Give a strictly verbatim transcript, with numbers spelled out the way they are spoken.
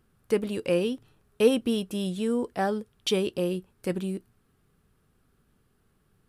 W A A B D U L J A W